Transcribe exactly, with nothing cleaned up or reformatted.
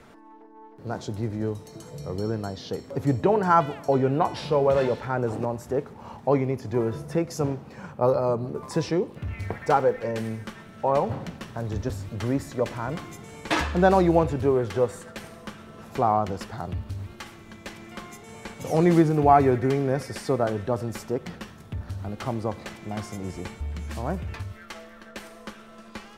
And that should give you a really nice shape. If you don't have, or you're not sure whether your pan is non-stick, all you need to do is take some uh, um, tissue, dab it in oil, and you just grease your pan. And then all you want to do is just flour this pan. The only reason why you're doing this is so that it doesn't stick and it comes off nice and easy. All right?